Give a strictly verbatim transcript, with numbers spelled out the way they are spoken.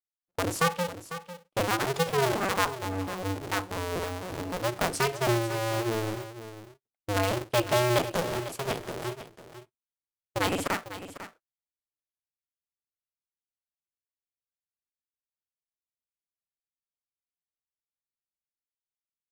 cuốn sách ấy, thì nó vẫn thích hơn là đọc đọc những cái cuốn sách mấy cái kênh điện tử, cái sách điện tử ấy. Này thì sao? Này thì sao?